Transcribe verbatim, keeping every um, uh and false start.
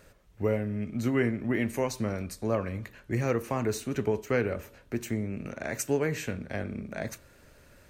When doing reinforcement learning, we have to find a suitable trade-off between exploration and exploration.